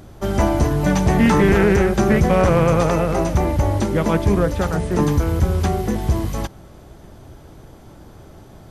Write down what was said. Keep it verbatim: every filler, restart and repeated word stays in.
Ide Finga ya Majura Chana Se